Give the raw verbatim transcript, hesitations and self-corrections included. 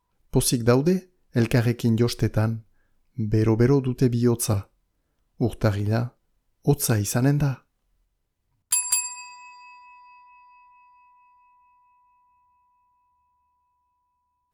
Pozik daude, elkarrekin jostetan, bero-bero dute bihotza. Urtarrila, hotza izanen da.